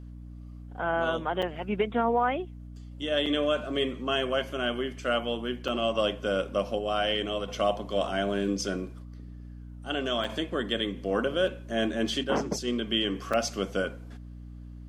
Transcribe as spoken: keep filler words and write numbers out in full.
Um, well, I don't. Have you been to Hawaii? Yeah, you know what? I mean, my wife and I, we've traveled. We've done all the, like the, the Hawaii and all the tropical islands, and I don't know. I think we're getting bored of it, and, and she doesn't seem to be impressed with it.